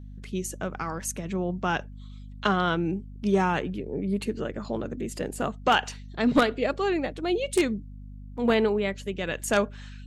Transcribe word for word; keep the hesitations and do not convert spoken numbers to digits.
piece of our schedule. But um, yeah, YouTube's like a whole nother beast in itself. But I might be uploading that to my YouTube when we actually get it. So